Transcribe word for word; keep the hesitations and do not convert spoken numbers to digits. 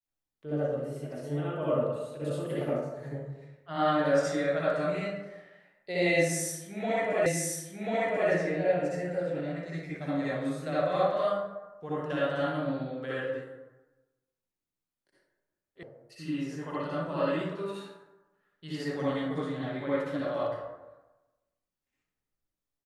Las noticias se llaman cortos, pero son fijados. Ah, ya sí, acá también. Es muy parecida a la receta, solamente que cambiamos la papa por plátano verde. Sí, se cortan cuadritos y se ponen a cocinar igual que la papa.